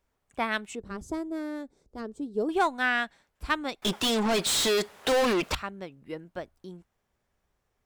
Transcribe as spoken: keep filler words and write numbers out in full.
带他们去爬山啊，带他们去游泳啊，他们一定会吃多于他们原本应